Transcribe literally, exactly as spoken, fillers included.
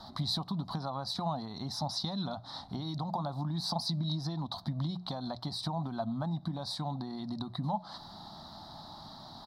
puis surtout de préservation est essentielle. Et donc on a voulu sensibiliser notre public à la question de la manipulation des, des documents.